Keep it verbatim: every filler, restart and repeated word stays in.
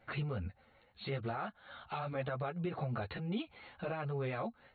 जेब्ला आहमेदाबाद बिरखं गाथोननि रानवेयाव